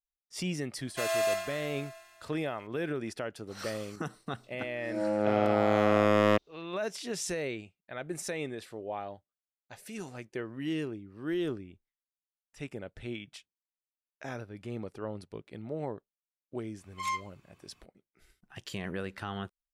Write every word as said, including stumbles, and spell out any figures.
Season two starts with a bang. Cleon literally starts with a bang. And uh, let's just say, and I've been saying this for a while, I feel like they're really, really taking a page out of the Game of Thrones book in more ways than one at this point. I can't really comment